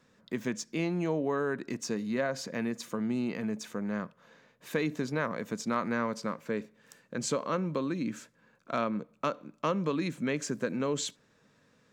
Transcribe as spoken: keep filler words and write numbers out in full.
If it's in your word, it's a yes, and it's for me, and it's for now. Faith is now. If it's not now, it's not faith. And so unbelief, um, un- unbelief makes it that no